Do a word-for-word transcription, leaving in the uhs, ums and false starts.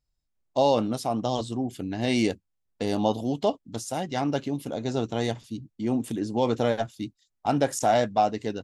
اه الناس عندها ظروف ان هي آه، مضغوطة، بس عادي عندك يوم في الأجازة بتريح فيه، يوم في الأسبوع بتريح فيه، عندك ساعات بعد كده